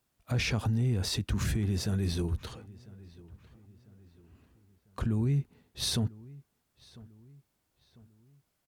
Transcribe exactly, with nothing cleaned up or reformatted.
acharnés à s'étouffer les uns les autres. Chloé sent